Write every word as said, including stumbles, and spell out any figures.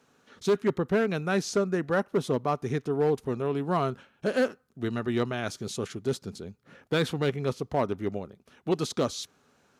So if you're preparing a nice Sunday breakfast or about to hit the road for an early run, eh, eh, remember your mask and social distancing. Thanks for making us a part of your morning. We'll discuss